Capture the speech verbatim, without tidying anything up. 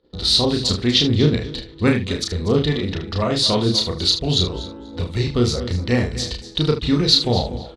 The solid separation unit, when it gets converted into dry solids for disposal, the vapors are condensed to the purest form